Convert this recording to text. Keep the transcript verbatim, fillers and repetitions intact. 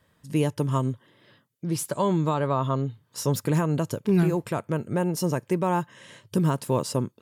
vet om han visste om vad det var han som skulle hända typ. Mm. Det är oklart. Men, men som sagt, det är bara de här två som,